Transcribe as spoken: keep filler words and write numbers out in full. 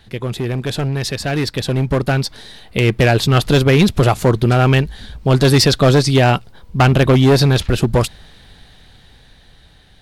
que considerem que són necessaris, que són importants eh, per als nostres veïns, pues, afortunadament moltes d'aquestes coses ja van recollides en els pressupostos.